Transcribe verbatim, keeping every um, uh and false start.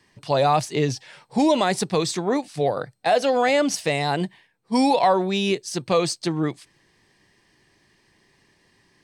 playoffs is, who am I supposed to root for? As a Rams fan, who are we supposed to root for?